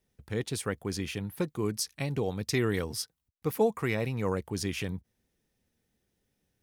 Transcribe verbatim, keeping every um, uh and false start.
purchase requisition for goods and or materials. Before creating your requisition,